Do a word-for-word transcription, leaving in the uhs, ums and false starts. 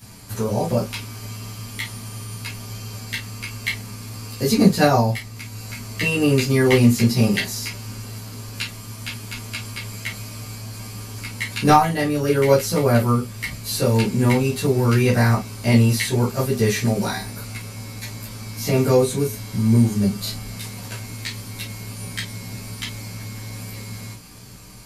after all, but as you can tell, aiming is nearly instantaneous. Not an emulator whatsoever, so no need to worry about any sort of additional lag. Same goes with movement.